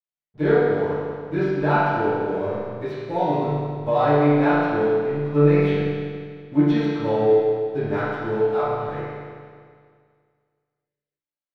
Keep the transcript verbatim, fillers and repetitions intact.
Therefore, this natural form is followed by a natural inclination, which is called the natural appetite.